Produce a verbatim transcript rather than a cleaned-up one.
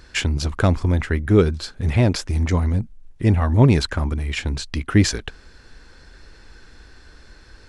of complementary goods enhance the enjoyment, inharmonious combinations decrease it.